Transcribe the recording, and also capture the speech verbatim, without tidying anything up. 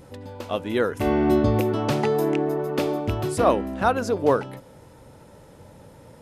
of the Earth. So, how does it work?